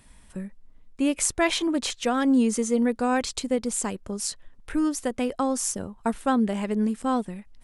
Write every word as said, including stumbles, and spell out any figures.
The expression which John uses in regard to the disciples proves that they also are from the Heavenly Father.